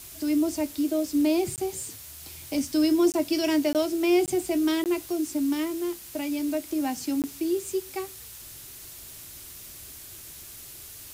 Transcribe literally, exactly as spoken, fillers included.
Estuvimos aquí dos meses. Estuvimos aquí durante dos meses, semana con semana, trayendo activación física.